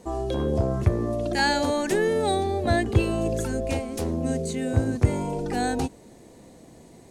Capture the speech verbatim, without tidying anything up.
タオルを巻きつけ夢中で髪